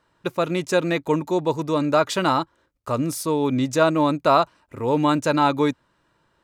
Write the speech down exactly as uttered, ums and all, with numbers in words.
ಫರ್ನೀಚರ್ನೇ ಕೊಂಡ್ಕೋಬಹುದು ಅಂದಾಕ್ಷಣ ಕನ್ಸೋ ನಿಜಾನೋ ಅಂತ ರೋಮಾಂಚನ ಆಗೋಯ್ತು.